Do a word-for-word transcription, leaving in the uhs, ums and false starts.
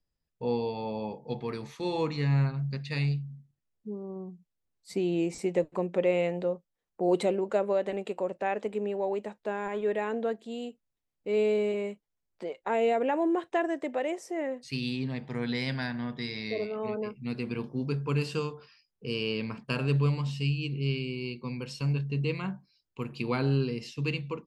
o, o por euforia, ¿cachai? Mm, sí, sí, te comprendo. Pucha, Lucas, voy a tener que cortarte que mi guagüita está llorando aquí. Eh, te- eh, hablamos más tarde, ¿te parece? Sí, no hay problema, no te, no Perdona. te, no te preocupes por eso. Eh, más tarde podemos seguir eh, conversando este tema, porque igual es súper importante.